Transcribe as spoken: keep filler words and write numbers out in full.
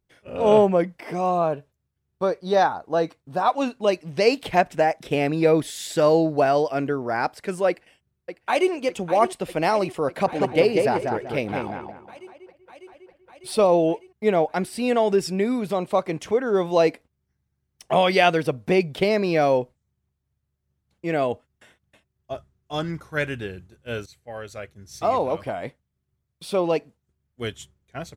Uh, oh my god. But yeah, like, that was, like, they kept that cameo so well under wraps, because, like, like I didn't get to watch the finale for a couple of days after it came out. So, you know, I'm seeing all this news on fucking Twitter of, like, oh yeah, there's a big cameo, you know. Uh, uncredited, as far as I can see. Oh, though. Okay. So, like. Which kind of